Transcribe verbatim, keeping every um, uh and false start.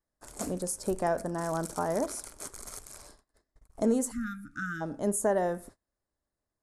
Let me just take out the nylon pliers. And these have, um, instead of